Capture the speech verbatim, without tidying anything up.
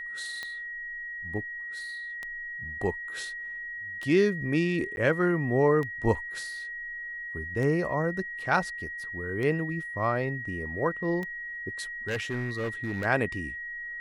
books, books, books. Give me ever more books, for they are the caskets wherein we find the immortal expressions of humanity.